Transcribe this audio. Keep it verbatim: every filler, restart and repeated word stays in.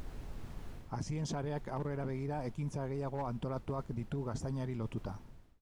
Hazien sareak aurrera begira ekintza gehiago antolatuak ditu gaztainari lotuta.